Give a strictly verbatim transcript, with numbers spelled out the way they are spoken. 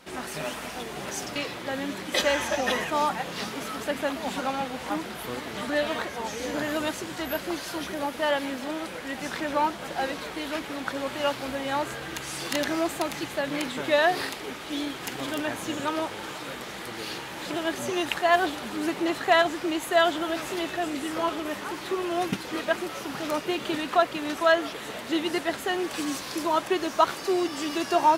C'est la même tristesse qu'on ressent et c'est pour ça que ça me touche vraiment beaucoup. Je voudrais, je voudrais remercier toutes les personnes qui sont présentées à la maison. J'étais présente avec tous les gens qui m'ont présenté leurs condoléances. J'ai vraiment senti que ça venait du cœur et puis je remercie vraiment. Je remercie mes frères, vous êtes mes frères, vous êtes mes sœurs, je remercie mes frères musulmans, je remercie tout le monde, toutes les personnes qui sont présentées, québécois, québécoises. J'ai vu des personnes qui, qui ont appelé de partout, du, de Toronto.